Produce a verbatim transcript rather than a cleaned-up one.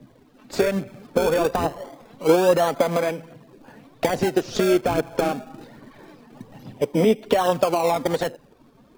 Sen pohjalta luodaan tämmöinen käsitys siitä, että, että mitkä on tavallaan tämmöiset